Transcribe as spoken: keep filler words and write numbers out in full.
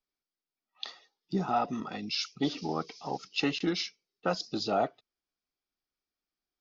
Wir haben ein Sprichwort auf Tschechisch, das besagt